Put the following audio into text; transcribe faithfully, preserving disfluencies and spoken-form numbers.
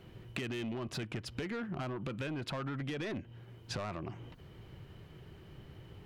get in once it gets bigger. I don't, but then it's harder to get in. So I don't know.